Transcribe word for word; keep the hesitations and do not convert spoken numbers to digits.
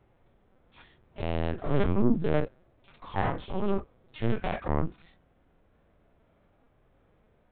And I'm going to move the console to the background.